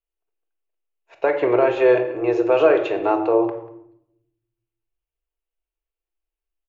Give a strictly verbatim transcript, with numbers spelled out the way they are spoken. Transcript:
W takim razie nie zważajcie na to,